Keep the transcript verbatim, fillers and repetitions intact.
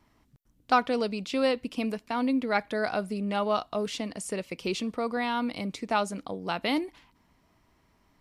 Doctor Libby Jewett became the founding director of the NOAA Ocean Acidification Program in two thousand eleven.